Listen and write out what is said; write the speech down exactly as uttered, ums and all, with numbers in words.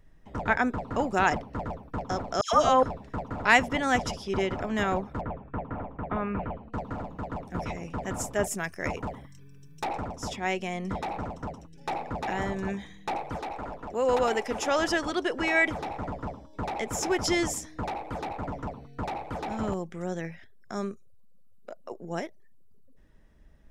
I'm- oh god. Uh, uh oh! I've been electrocuted. Oh no. Um... Okay, that's- that's not great. Let's try again. Um... Whoa, whoa, whoa, the controllers are a little bit weird. It switches. Oh, brother. Um... What?